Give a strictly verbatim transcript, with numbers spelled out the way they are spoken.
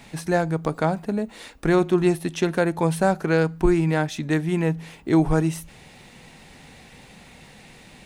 se leagă păcatele, preotul este cel care consacră pâinea și devine Euharist.